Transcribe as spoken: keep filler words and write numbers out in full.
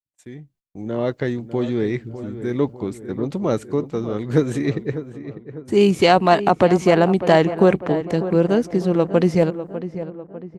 Sí, una vaca y un pollo de hijos, es de locos, de pronto mascotas o algo así. Sí, se ama- aparecía la mitad del cuerpo, ¿te acuerdas? Que solo aparecía la...